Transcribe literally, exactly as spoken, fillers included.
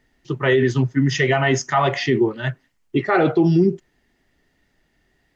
para eles um filme chegar na escala que chegou, né? E, cara, eu tô muito